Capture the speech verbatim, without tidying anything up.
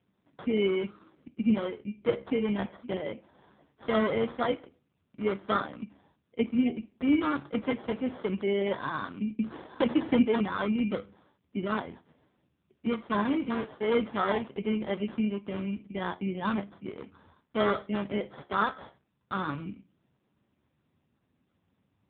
to, you know, get to the next day. So it's like your phone. If you do not, it's just such a simple, um, such a simple analogy, but you guys, your phone, you know, it's very charged, it does every single thing that you want it to do. So, you know, it stops, um,